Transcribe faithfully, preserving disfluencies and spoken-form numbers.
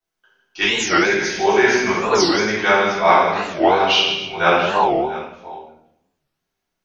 Gegensätzliches Vorlesen und Auswendiglernen waren die vorherrschenden modernen Formen.